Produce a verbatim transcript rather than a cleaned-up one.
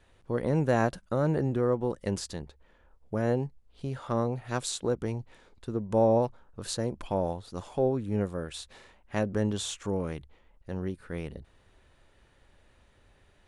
For in that unendurable instant, when he hung half-slipping to the ball of Saint Paul's, the whole universe had been destroyed and recreated.